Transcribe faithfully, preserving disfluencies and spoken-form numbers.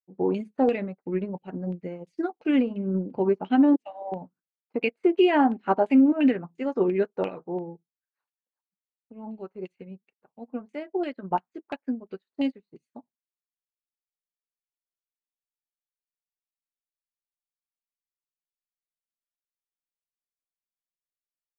뭐 인스타그램에 올린 거 봤는데 스노클링 거기서 하면서 되게 특이한 바다 생물들 막 찍어서 올렸더라고. 그런 거 되게 재밌겠다. 어 그럼 세부에 좀 맛집 같은 것도 추천해 줄 수 있어?